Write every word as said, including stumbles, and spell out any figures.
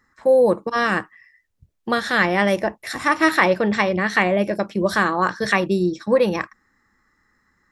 พูดว่ามาขายอะไรก็ถ้าถ้าขายคนไทยนะขายอะไรเกี่ยวกับผิวขาวอ่ะคือขายดีเขาพูดอย่างเงี้ย